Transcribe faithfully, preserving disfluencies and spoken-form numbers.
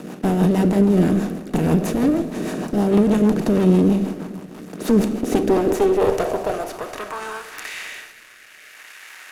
hľadania práce ľuďom, ktorí sú v situácii, že takú pomoc potrebujú.